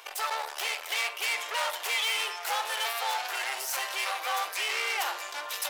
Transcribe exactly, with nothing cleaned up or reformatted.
Ton kick, kick, kick, fleurs qui rient comme le fond plus ceux qui ont grandi.